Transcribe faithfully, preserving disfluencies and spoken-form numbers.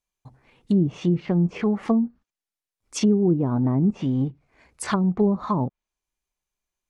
一夕生秋风。积物咬南极，沧波浩。